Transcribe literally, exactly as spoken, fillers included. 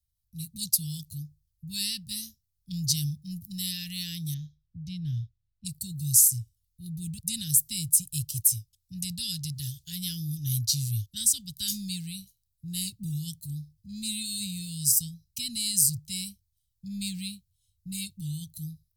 n'ikpotu ọkụ bụ ebe njem nlegharị anya dị na Ikogosi, obodo dị na steeti Ekiti, ndịda ọdịda anyanwụ Naịjirịa, na-asọpụta mmiri na-ekpo ọkụ, mmiri oyi ọzọ nke na-ezute mmiri na-ekpo ọkụ